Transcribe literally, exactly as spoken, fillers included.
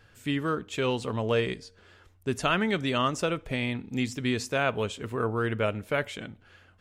fever, chills, or malaise. The timing of the onset of pain needs to be established if we're worried about infection.